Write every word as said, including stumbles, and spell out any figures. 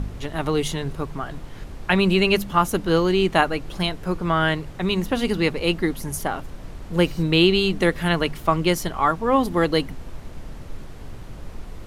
evolution in Pokemon. I mean, do you think it's possibility that like plant Pokemon, I mean, especially because we have egg groups and stuff, like maybe they're kind of like fungus in our worlds where like